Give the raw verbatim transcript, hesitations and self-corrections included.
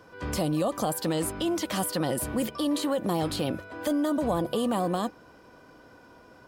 Turn your customers into customers with Intuit MailChimp, the number one email marketing